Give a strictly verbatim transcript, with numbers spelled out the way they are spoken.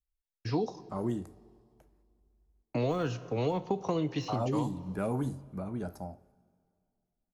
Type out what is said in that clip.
jour, Ah oui. moi, je- pour moi, faut prendre une piscine, Ah tu oui. vois. Bah oui. Bah oui, attends.